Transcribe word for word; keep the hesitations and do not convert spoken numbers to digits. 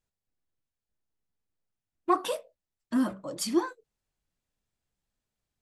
まあ、け、うん、自分